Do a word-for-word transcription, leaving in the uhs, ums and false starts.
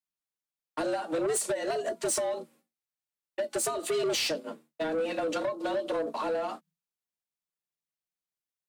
هلا بالنسبه للاتصال، الاتصال فيه مش شغل، يعني لو جربنا نضرب على